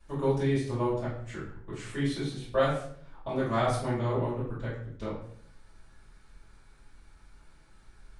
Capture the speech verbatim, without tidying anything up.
Difficulty is the low temperature, which freezes his breath on the glass window of the protective dome.